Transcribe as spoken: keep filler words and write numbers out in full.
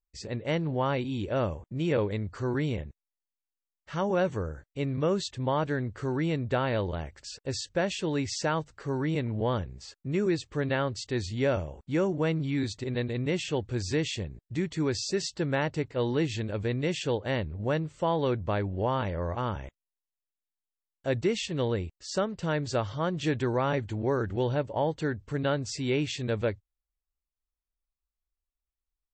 and Nyeo, neo in Korean. However, in most modern Korean dialects, especially South Korean ones, nu is pronounced as yo, yo when used in an initial position, due to a systematic elision of initial n when followed by y or I. Additionally, sometimes a Hanja-derived word will have altered pronunciation of a